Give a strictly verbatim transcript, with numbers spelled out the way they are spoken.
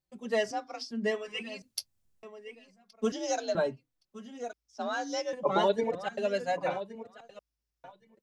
कुछ ऐसा प्रश्न दे मुझे कि मुझे कुछ भी कर ले भाई, कुछ भी कर, समाज लेकर बहुत ही